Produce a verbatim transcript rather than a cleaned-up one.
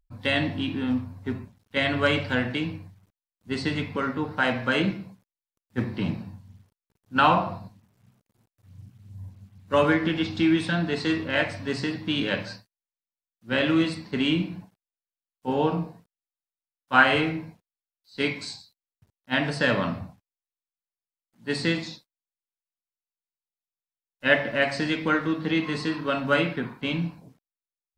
ten by thirty. This is equal to five by fifteen. Now probability distribution, this is x, this is px. Value is three, four, five, six and seven. This is at x is equal to three, this is one by fifteen.